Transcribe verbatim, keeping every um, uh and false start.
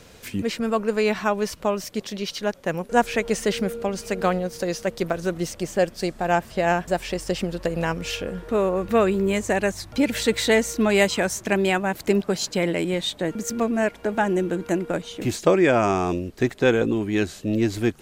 Myśmy w ogóle wyjechały z Polski trzydzieści lat temu. Zawsze jak jesteśmy w Polsce, Goniec to jest taki bardzo bliski sercu i parafia. Zawsze jesteśmy tutaj na mszy. Po wojnie zaraz pierwszy chrzest moja siostra miała w tym kościele jeszcze. Zbombardowany był ten kościół. Historia tych terenów jest niezwykła.